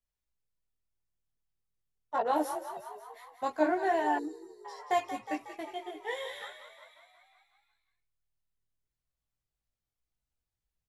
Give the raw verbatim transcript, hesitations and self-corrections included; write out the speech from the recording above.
خلاص. مكرونة اشتكت.